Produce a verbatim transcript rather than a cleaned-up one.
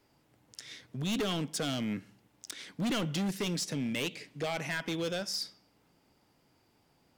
We don't, um, we don't do things to make God happy with us.